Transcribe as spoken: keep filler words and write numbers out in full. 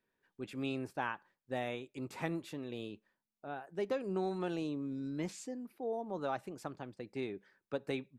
which means that they intentionally, uh, they don't normally misinform, although I think sometimes they do, but they